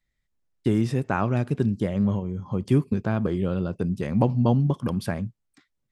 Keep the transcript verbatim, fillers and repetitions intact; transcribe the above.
Chị sẽ tạo ra cái tình trạng mà hồi hồi trước người ta bị rồi, là tình trạng bong bóng bất động sản.